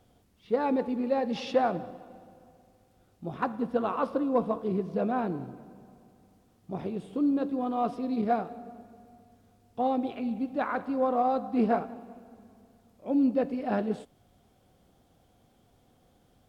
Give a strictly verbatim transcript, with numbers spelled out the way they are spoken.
شامة بلاد الشام، محدث العصر وفقيه الزمان، محيي السنة وناصرها، قامع البدعة ورادها، عمدة أهل السنة.